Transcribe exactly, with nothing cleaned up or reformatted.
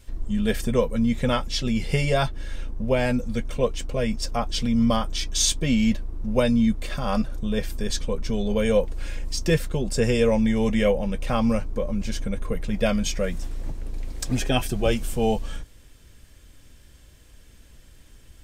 you lift it up, and you can actually hear when the clutch plates actually match speed when you can lift this clutch all the way up. It's difficult to hear on the audio on the camera, but I'm just going to quickly demonstrate. I'm just going to have to wait for